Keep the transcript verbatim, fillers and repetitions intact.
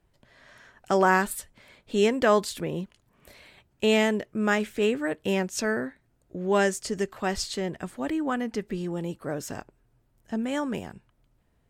Alas, he indulged me, and my favorite answer was to the question of what he wanted to be when he grows up, a mailman.